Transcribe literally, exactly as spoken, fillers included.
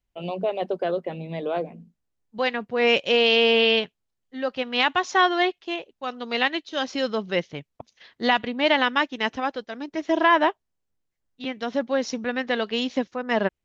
pero nunca me ha tocado que a mí me lo hagan. Bueno, pues eh, lo que me ha pasado es que cuando me lo han hecho ha sido dos veces. La primera, la máquina estaba totalmente cerrada y entonces pues simplemente lo que hice fue me